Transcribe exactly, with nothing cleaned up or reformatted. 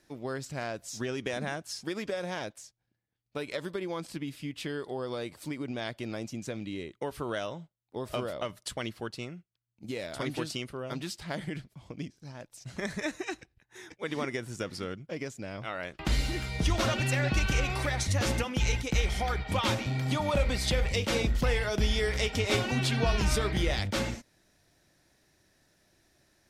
Worst hats. Really bad hats? Really bad hats. Like, everybody wants to be Future or, like, Fleetwood Mac in nineteen seventy-eight. Or Pharrell. Or Pharrell. Of, of twenty fourteen? Yeah. twenty fourteen I'm just, Pharrell? I'm just tired of all these hats. When do you want to get to this episode? I guess now. All right. Yo, what up? It's Eric, a k a. Crash Test Dummy, a k a. Hard Body. Yo, what up? It's Jeff, a k a. Player of the Year, a k a. Uchiwali Zerbiak.